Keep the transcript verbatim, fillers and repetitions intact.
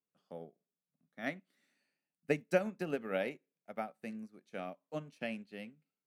whole. Okay? They don't deliberate about things which are unchanging,